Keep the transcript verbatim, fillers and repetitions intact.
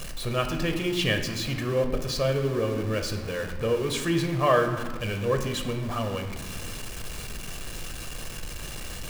So not to take any chances, he drew up at the side of the road and rested there, though it was freezing hard and a northeast wind howling.